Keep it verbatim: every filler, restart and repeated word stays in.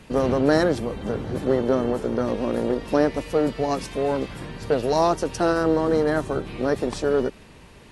The, the management that we've done with the dove hunting, we plant the food plots for them, spends lots of time, money, and effort making sure that